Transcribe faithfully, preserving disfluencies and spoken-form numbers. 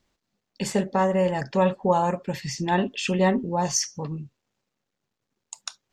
Es el padre del actual jugador profesional Julian Washburn.